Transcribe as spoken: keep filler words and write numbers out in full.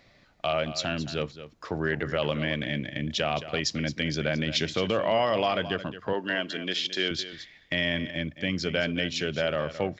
uh, in terms of career development and, and job placement and things of that nature. So there are a lot of different programs, initiatives, and, and things of that nature that are focused